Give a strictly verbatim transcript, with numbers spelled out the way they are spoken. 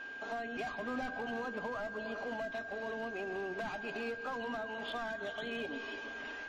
يخل لكم وجه أبيكم وتكونوا من بعده قوما صالحين